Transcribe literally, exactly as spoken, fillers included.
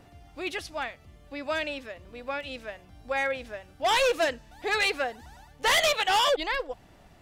We just won't. We won't even. We won't even. Where even? Why even? Who even? Then even? Oh! You know what?